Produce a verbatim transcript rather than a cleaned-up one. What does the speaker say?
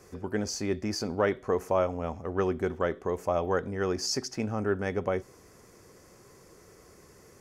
We're going to see a decent write profile, well, a really good write profile. We're at nearly sixteen hundred megabytes.